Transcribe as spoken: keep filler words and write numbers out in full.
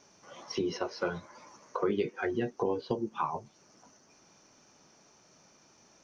事實上佢亦係一個蘇跑